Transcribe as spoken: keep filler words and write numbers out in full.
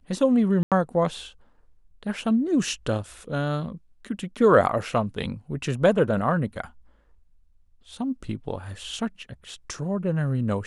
His only remark was, "There's some new stuff, uh, Cuticura or something, which is better than arnica." Some people have such extraordinary notions.